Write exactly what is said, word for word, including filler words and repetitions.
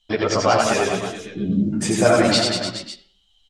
Ele passou parceiro. Sinceramente.